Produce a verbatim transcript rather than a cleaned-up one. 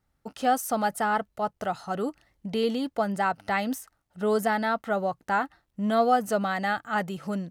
मुख्य समाचारपत्रहरू daily Punjab times, रोजाना प्रवक्ता, नव जमाना आदि हुन्।